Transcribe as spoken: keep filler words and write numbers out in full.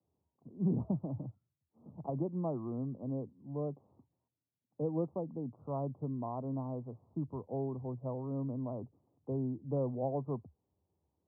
I get in my room, and it looks, it looks like they tried to modernize a super old hotel room, and, like, they, the walls were